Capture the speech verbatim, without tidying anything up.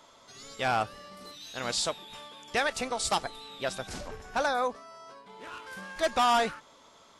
Yeah. Anyway, so... Damn it, Tingle, stop it! Yes, the... Hello! Goodbye!